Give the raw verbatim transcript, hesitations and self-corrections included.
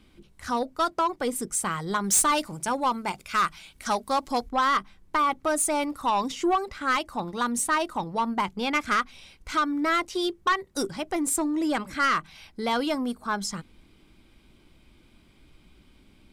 เขาก็ต้องไปศึกษาลำไส้ของเจ้าวอมแบตค่ะเขาก็พบว่า แปดเปอร์เซ็นต์ ของช่วงท้ายของลำไส้ของวอมแบตเนี่ยนะคะทำหน้าที่ปั้นอึให้เป็นทรงเหลี่ยมค่ะแล้วยังมีความสามารถ